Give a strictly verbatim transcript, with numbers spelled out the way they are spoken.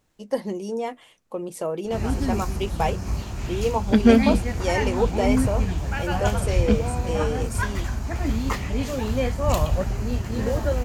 en línea con mi sobrino que se llama Free Fire. Vivimos muy Ujú. lejos y a él le gusta eso. Entonces, eh, sí,